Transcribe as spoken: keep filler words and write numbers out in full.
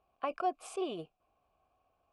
I could see.